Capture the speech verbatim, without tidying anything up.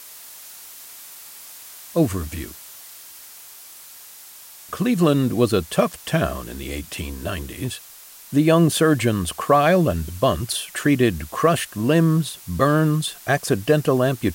Overview. Cleveland was a tough town in the eighteen nineties. The young surgeons Kreil and Bunce treated crushed limbs, burns, accidental amputations,